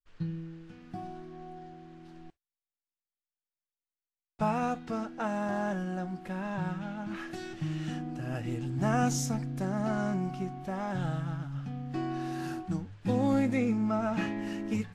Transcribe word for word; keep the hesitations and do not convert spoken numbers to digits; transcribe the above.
Papaalam ka dahil nasaktan kita, nooy di makita.